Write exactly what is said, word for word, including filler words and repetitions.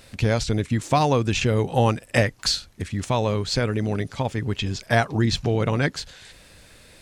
And if you follow the show on X, if you follow Saturday Morning Coffee, which is at Reese Boyd on X,